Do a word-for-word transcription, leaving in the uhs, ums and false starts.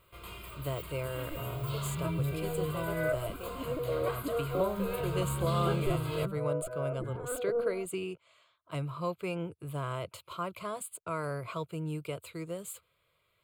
that they're uh, stuck with kids at home that have never had to be home for this long, and everyone's going a little stir-crazy. I'm hoping that podcasts are helping you get through this.